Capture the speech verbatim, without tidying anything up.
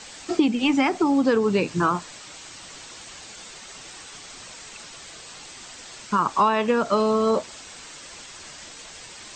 Series है तो वो जरूर देखना। हाँ और अ,